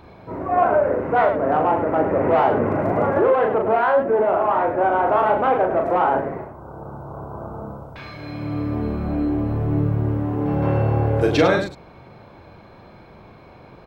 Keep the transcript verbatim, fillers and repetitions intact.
Certainly, I like to make surprises. You were surprised? You know, I said I thought I'd make a surprise. The Giants